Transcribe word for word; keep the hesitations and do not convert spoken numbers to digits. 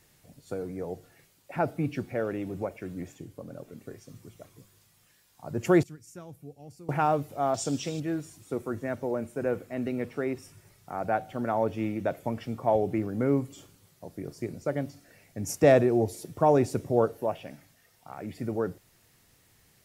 So you'll have feature parity with what you're used to from an open tracing perspective. Uh, the tracer itself will also have uh, some changes. So for example, instead of ending a trace, uh, that terminology, that function call will be removed. Hopefully you'll see it in a second. Instead, it will probably support flushing. Uh, you see the word